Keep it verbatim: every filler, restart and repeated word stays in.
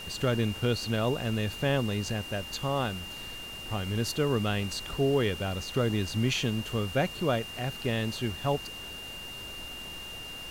Australian personnel and their families at that time. The Prime Minister remains coy about Australia's mission to evacuate Afghans who helped